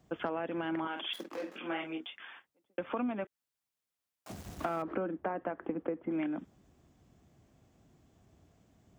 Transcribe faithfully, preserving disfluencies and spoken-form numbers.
salarii mai mari și prețuri mai mici. Deci reformele uh, prioritatea activității mele.